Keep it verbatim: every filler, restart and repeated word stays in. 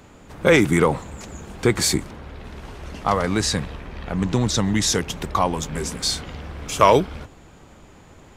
Hey, Vito. Take a seat. All right, listen. I've been doing some research into Carlos' business. So?